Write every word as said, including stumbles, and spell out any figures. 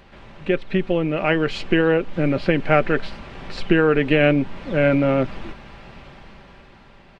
gets people in the Irish spirit and the Saint Patrick's spirit again, and uh,